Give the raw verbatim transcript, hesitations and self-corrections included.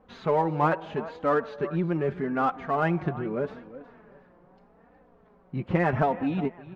so much it starts to, even if you're not trying to do it, you can't help eating.